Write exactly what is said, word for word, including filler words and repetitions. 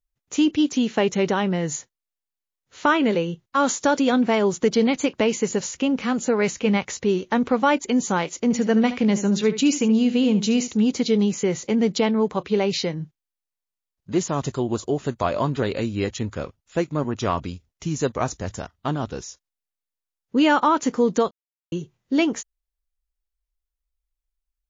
T P T photodimers. Finally, our study unveils the genetic basis of skin cancer risk in X P and provides insights into the mechanisms reducing U V-induced mutagenesis in the general population. This article was authored by Andrei A. Yurchenko, Fatma Rajabi, Tiza Braspeta, and others. We are article dot links